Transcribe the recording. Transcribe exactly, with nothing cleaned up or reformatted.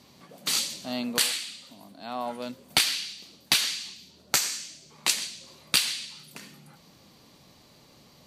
Angle. Come on, Alvin.